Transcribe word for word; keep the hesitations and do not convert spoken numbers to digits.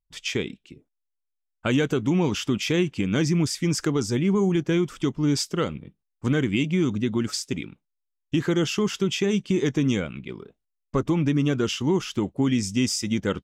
чайки. А я-то думал, что чайки на зиму с Финского залива улетают в теплые страны, в Норвегию, где Гольфстрим. И хорошо, что чайки – это не ангелы. Потом до меня дошло, что коли здесь сидит Артур,